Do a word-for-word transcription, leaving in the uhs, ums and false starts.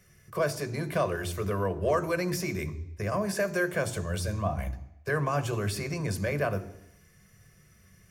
Requested new colors for their award-winning seating. They always have their customers in mind. Their modular seating is made out of...